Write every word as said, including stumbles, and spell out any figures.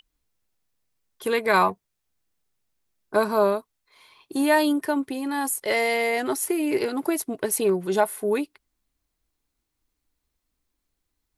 Que legal. Aham. E aí em Campinas, é, eu não sei, eu não conheço, assim, eu já fui.